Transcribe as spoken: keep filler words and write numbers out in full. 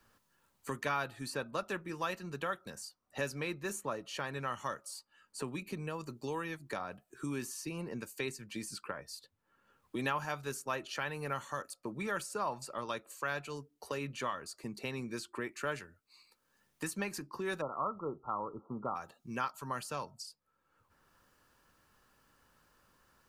For God, who said, "Let there be light in the darkness," has made this light shine in our hearts, so we can know the glory of God, who is seen in the face of Jesus Christ. We now have this light shining in our hearts, but we ourselves are like fragile clay jars containing this great treasure. This makes it clear that our great power is from God, not from ourselves.